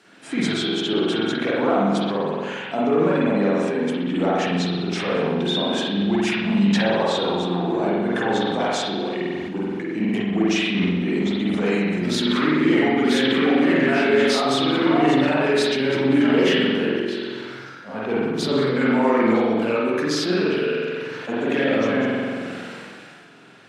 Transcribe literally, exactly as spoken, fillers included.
fetuses to, to, to get around this problem. And there are many, many other things. We do actions of betrayal and dishonesty, which we tell ourselves are all right, because that's the way in, in which human beings evade the supreme evil, the supreme mandates, the supreme mandates genital mutilation of babies. I don't something no morally normal parent would consider it. Again,